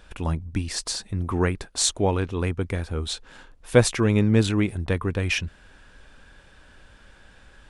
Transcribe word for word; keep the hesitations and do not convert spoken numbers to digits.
like beasts in great, squalid labor ghettos, festering in misery and degradation.